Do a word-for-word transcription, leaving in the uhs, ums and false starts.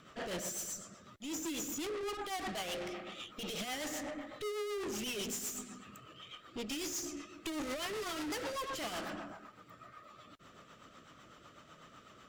purpose. This is a motorbike. It has two wheels. It is to run on the motor.